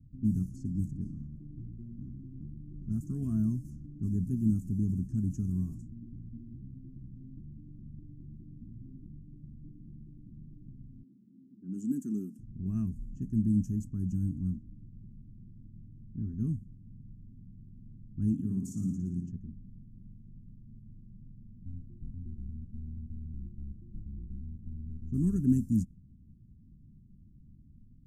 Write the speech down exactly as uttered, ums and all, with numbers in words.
speed up significantly. After a while, they'll get big enough to be able to cut each other off. And there's an interlude. Wow, chicken being chased by a giant worm. There we go. My eight-year-old son drew the chicken. So in order to make these